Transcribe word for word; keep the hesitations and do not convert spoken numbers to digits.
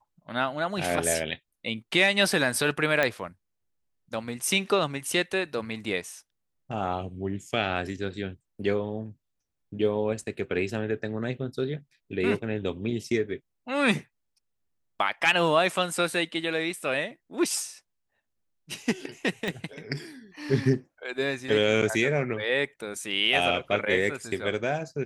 Una, una muy Hágale, fácil. hágale. ¿En qué año se lanzó el primer iPhone? ¿dos mil cinco, dos mil siete, dos mil diez? Ah, muy fácil, socio. Yo, yo, este que precisamente tengo un iPhone, socio, le Mm, digo que en el dos mil siete. uy, bacano iPhone socio ahí que yo lo he visto, ¿eh? Uy. Debe decirle que Pero está ¿sí en lo era o no? correcto, sí, está en Ah, lo para que vea correcto, que sí es socio. verdad,